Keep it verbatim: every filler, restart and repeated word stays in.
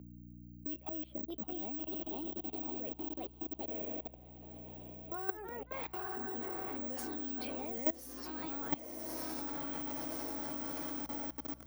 Be patient. Be patient. Okay? Wait, wait, wait. Alright. Thank you for listening to this.